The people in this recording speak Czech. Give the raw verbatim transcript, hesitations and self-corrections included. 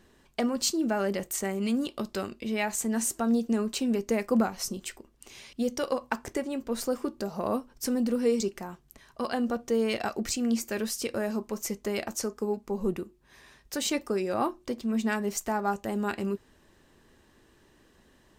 Emoční validace není o tom, že já se nazpaměť naučím věty jako básničku. Je to o aktivním poslechu toho, co mi druhý říká. O empatii a upřímné starosti o jeho pocity a celkovou pohodu. Což jako jo, teď možná vyvstává téma emocí.